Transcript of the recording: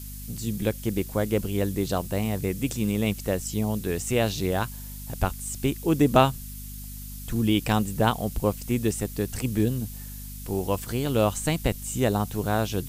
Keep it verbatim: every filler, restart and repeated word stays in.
du Bloc québécois, Gabriel Desjardins, avait décliné l'invitation de C H G A à participer au débat. Tous les candidats ont profité de cette tribune pour offrir leur sympathie à l'entourage